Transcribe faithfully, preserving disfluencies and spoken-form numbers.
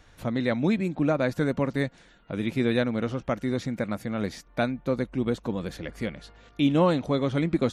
Familia muy vinculada a este deporte, ha dirigido ya numerosos partidos internacionales, tanto de clubes como de selecciones. Y no en Juegos Olímpicos,